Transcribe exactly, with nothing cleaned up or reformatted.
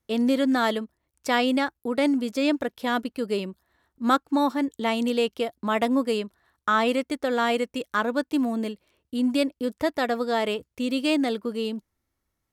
എന്നിരുന്നാലും, ചൈന ഉടൻ വിജയം പ്രഖ്യാപിക്കുകയും മക്‌മോഹൻ ലൈനിലേക്ക് മടങ്ങുകയും ആയിരത്തിതൊള്ളായിരത്തിഅറുപത്തിമൂന്നിൽ ഇന്ത്യൻ യുദ്ധത്തടവുകാരെ തിരികെ നൽകുകയും.